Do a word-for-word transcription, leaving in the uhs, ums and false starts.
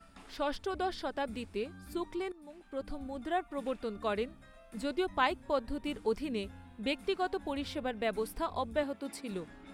ষষ্ঠদশ শতাব্দীতে সুক্লেনমুং প্রথম মুদ্রার প্রবর্তন করেন, যদিও পাইক পদ্ধতির অধীনে ব্যক্তিগত পরিষেবার ব্যবস্থা অব্যাহত ছিল।